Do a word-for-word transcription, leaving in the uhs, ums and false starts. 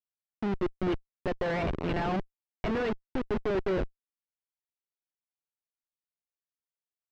that they're in, you know? And really,